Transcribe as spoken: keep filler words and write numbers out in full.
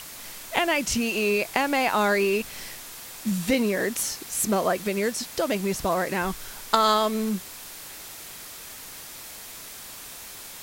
N I T E M A R E. Vineyards. Smell like vineyards. Don't make me spell right now. Um...